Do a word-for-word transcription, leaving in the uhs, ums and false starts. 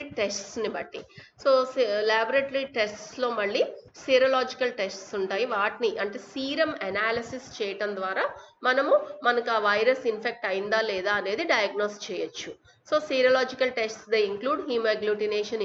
టెస్ట్స్ని బట్టి. So laboratory టెస్ట్స్లో మళ్ళీ serological tests ఉంటాయి. వాటిని అంటే సీరం అనాలిసిస్ చేయటం ద్వారా మనము మనకు ఆ వైరస్ ఇన్ఫెక్ట్ అయిందా లేదా అనేది డయాగ్నోస్ చేయొచ్చు. So serological tests they include హీమోగ్లూటినేషన్